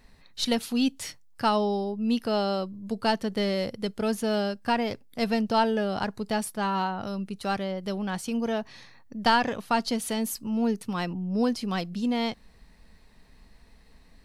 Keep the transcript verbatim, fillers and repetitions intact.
șlefuit ca o mică bucată de, de proză care eventual ar putea sta în picioare de una singură, dar face sens mult mai mult și mai bine.